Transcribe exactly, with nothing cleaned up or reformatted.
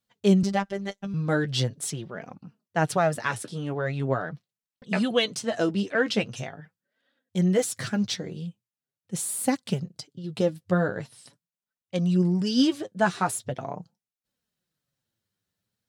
ended up in the emergency room. That's why I was asking you where you were. Yep. You went to the O B urgent care. In this country, the second you give birth and you leave the hospital,